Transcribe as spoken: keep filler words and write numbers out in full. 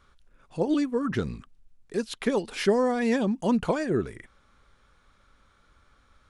Holy Virgin, it's kilt, sure I am, entirely.